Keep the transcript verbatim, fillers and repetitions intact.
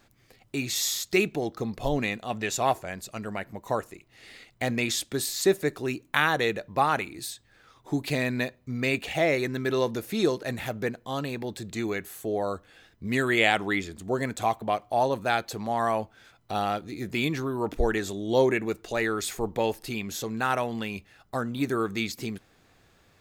a staple component of this offense under Mike McCarthy. And they specifically added bodies who can make hay in the middle of the field and have been unable to do it for myriad reasons. We're going to talk about all of that tomorrow. Uh, the, the injury report is loaded with players for both teams. So not only are neither of these teams